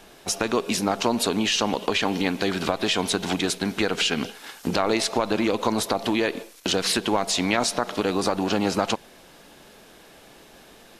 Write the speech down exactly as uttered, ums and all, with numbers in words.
i znacząco niższą od osiągniętej w dwa tysiące dwudziestym pierwszym. Dalej skład R I O konstatuje, że w sytuacji miasta, którego zadłużenie znacząco